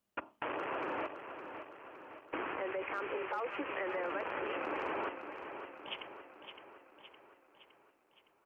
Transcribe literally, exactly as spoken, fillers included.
And they come in pouches and they're wet.